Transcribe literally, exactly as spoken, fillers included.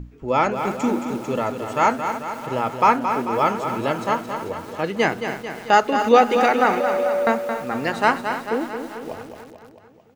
ribuan, tujuh, tujuh ratusan, delapan, puluhan, sembilan, satu. Selanjutnya, satu, dua, tiga, enam. enam-nya satu.